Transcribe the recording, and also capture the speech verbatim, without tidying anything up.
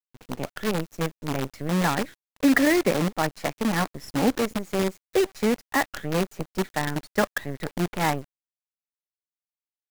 You can get creative later in life, including by checking out the small businesses featured at creativity found dot co dot uk.